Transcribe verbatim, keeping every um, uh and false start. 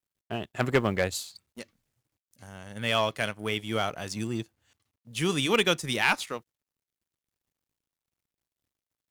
All right. Have a good one, guys. Yeah. Uh, and they all kind of wave you out as you leave. Julie, you want to go to the Astral